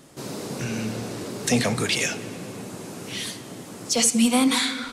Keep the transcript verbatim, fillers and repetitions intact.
Mm, think I'm good here. Just me then?